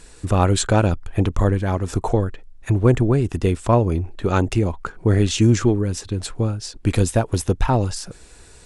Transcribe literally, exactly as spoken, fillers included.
Varus got up and departed out of the court, and went away the day following to Antioch, where his usual residence was, because that was the palace